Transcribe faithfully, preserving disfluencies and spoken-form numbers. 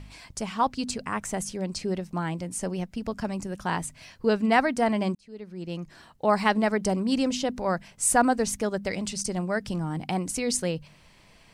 to help you to access your intuitive mind. And so we have people coming to the class who have never done an intuitive reading or have never done mediumship or some other skill that they're interested in working on. And seriously,